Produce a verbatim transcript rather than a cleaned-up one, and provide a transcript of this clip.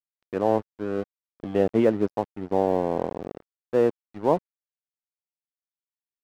mélange euh, les réalisations qu'ils ont faites, tu vois.